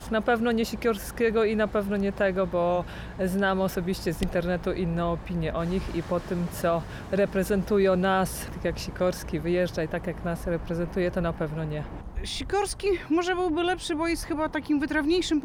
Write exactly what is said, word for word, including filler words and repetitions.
Na pewno nie Sikorskiego i na pewno nie tego, bo znam osobiście z internetu inne opinie o nich i po tym, co reprezentują nas, tak jak Sikorski wyjeżdża i tak jak nas reprezentuje, to na pewno nie. Sikorski może byłby lepszy, bo jest chyba takim wytrawniejszym